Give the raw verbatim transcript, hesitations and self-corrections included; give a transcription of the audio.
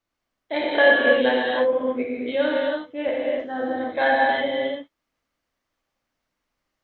És a dir, les conviccions que la descarten.